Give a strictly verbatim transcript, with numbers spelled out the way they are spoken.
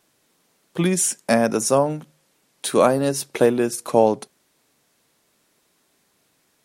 Please add a song to Aine's playlist called